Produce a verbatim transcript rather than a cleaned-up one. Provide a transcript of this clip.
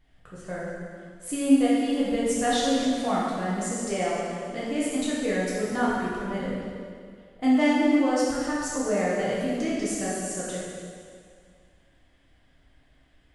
with her, seeing that he had been specially informed by Missus Dale that his interference would not be permitted. And then he was perhaps aware that if he did discuss the subject